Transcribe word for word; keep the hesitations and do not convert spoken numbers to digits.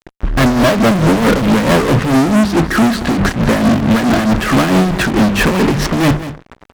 I'm never more aware of music acoustics than when I'm trying to enjoy its